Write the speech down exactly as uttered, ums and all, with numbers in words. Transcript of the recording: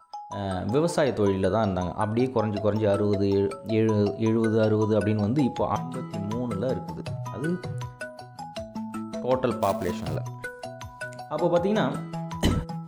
விவசாய தொழிலில் தான் இருந்தாங்க. அப்படியே குறைஞ்சி குறைஞ்சி அறுபது எழு எழுபது அறுபது அப்படின்னு வந்து இப்போ ஐம்பத்தி மூணில் இருக்குது அது டோட்டல் பாப்புலேஷனில். அப்போ பார்த்திங்கன்னா